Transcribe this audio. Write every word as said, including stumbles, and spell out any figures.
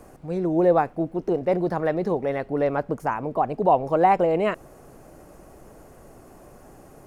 ไม่รู้เลยว่ะกูกูตื่นเต้นกูทำอะไรไม่ถูกเลยเนี่ยกูเลยมาปรึกษามึงก่อนนี่กูบอกมึงคนแรกเลยเนี่ย